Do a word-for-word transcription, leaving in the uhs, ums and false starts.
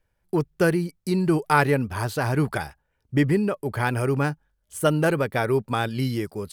उत्तरी Indo Aryan भाषाहरूका विभिन्न उखानहरूमा सन्दर्भका रूपमा लिइएको छ।